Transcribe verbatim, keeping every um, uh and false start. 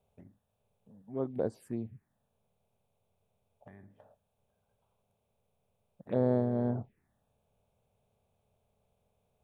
وجبة أساسية. حلو. آه